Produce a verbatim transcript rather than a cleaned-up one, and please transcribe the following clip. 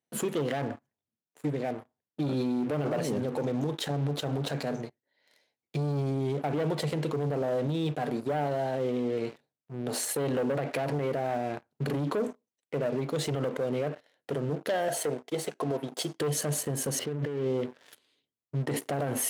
Fui vegano, fui vegano. Y bueno, el Vaya. brasileño come mucha, mucha, mucha carne. Y había mucha gente comiendo al lado de mí, parrillada, eh, no sé, el olor a carne era rico, era rico, si no lo puedo negar, pero nunca sentí ese como bichito, esa sensación de, de estar ansioso